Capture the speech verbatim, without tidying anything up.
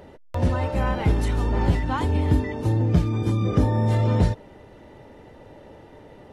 Oh my god, I totally got you.